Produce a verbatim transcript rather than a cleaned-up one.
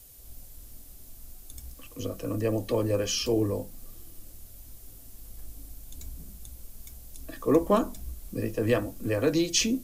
scusate, lo andiamo a togliere solo, eccolo qua, vedete abbiamo le radici,